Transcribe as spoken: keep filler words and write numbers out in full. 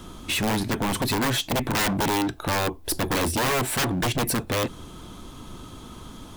și mulți dintre cunoscuții noștri probabil că speculați, fac beșniță pe